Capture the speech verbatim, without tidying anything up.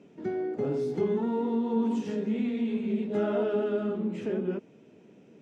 از دور شنیدم که